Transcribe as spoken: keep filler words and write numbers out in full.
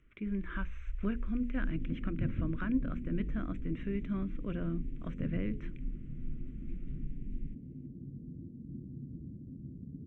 diesen Hass. Woher kommt der eigentlich? Kommt der vom Rand, aus der Mitte, aus den Feuilletons oder aus der Welt?